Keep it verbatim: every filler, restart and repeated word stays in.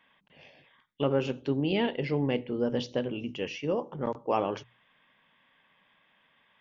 La vasectomia és un mètode d'esterilització en el qual els